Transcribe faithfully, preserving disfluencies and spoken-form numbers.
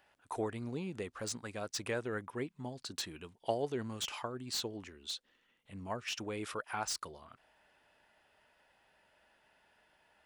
Accordingly, they presently got together a great multitude of all their most hardy soldiers, and marched away for Ascalon.